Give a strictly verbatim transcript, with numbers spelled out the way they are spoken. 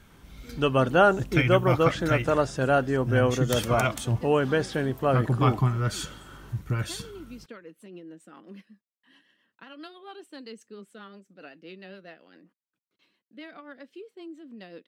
Dobar dan i dobrodošli na talase Radio Beograda dva. Ovo je Beskrajni plavi krug. You started singing the song. I don't know a lot of Sunday school songs, but I do know that one. There are a few things of note